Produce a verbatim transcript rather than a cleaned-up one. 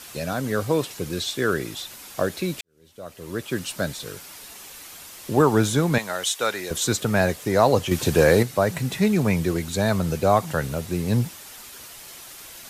and I'm your host for this series. Our teacher is Doctor Richard Spencer. We're resuming our study of systematic theology today by continuing to examine the doctrine of the in